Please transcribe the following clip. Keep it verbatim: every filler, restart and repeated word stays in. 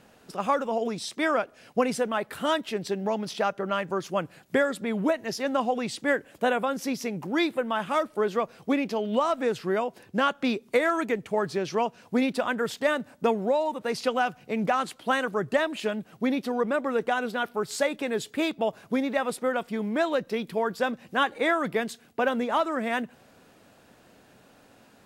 The heart of the Holy Spirit when he said, my conscience in Romans chapter nine verse one bears me witness in the Holy Spirit that I have unceasing grief in my heart for Israel. We need to love Israel, not be arrogant towards Israel. We need to understand the role that they still have in God's plan of redemption. We need to remember that God has not forsaken his people. We need to have a spirit of humility towards them, not arrogance. But on the other hand,